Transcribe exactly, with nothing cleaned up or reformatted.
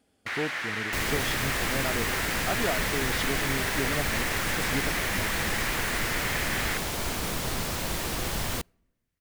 とって言われる上司に褒められる、あるいは、えー、仕事に世の中に少し豊かになる。